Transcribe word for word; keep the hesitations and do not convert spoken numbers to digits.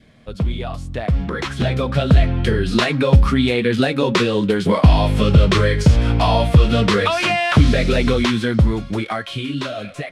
We all stack bricks, Lego collectors, Lego creators, Lego builders. We're all for the bricks, all for the bricks. Oh yeah! Quebec Lego user group, we are Key Lug Tech.